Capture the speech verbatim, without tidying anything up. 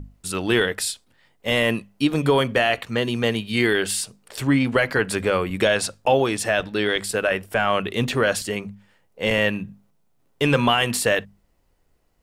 the lyrics. And even going back many, many years, three records ago, you guys always had lyrics that I found interesting and in the mindset